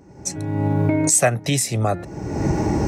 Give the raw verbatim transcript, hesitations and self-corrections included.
Santísima